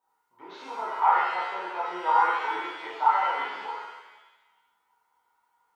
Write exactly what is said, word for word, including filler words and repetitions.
বেশিরভাগ হার্ট ডাক্তারের কাছেই আমাদের শরীরের চেয়ে টাকাটা বেশি পড়ে।